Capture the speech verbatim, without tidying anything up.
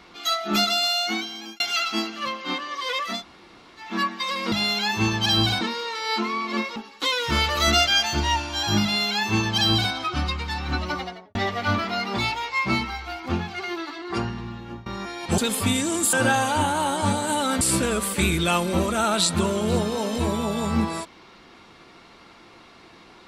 Să fii în săran, să fii la oraș domn,